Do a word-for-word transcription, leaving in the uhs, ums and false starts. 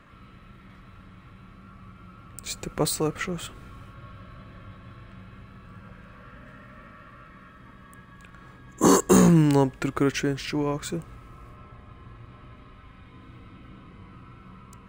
Es te paslēpšos. Labi, tur, kur viens čuvāks ir.